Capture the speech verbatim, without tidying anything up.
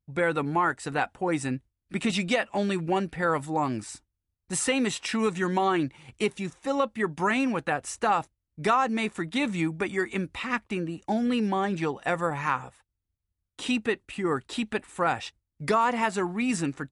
bear the marks of that poison because you get only one pair of lungs. The same is true of your mind. If you fill up your brain with that stuff, God may forgive you, but you're impacting the only mind you'll ever have. Keep it pure. Keep it fresh. God has a reason for